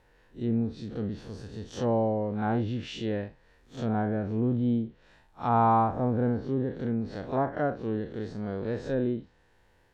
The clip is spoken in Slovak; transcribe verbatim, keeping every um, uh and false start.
I musí to byť v podstate čo najživšie, čo najviac ľudí. A samozrejme sú ľudia, ktorí musia plakať, sú ľudia, ktorí sa majú veseliť.